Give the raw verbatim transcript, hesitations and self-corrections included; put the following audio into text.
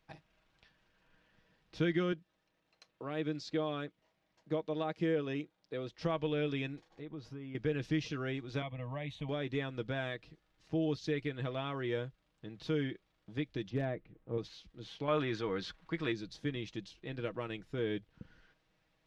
Too good. Raven Sky got the luck early. There was trouble early, and it was the beneficiary. It was able to race away down the back. Four second Hilaria, and two Victor Jack. As slowly as or as quickly as it's finished, it's ended up running third.